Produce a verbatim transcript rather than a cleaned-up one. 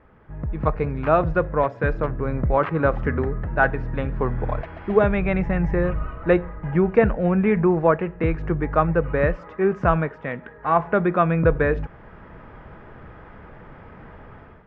He fucking loves the process of doing what he loves to do, that is playing football. Do I make any sense here? Like, you can only do what it takes to become the best till some extent. After becoming the best,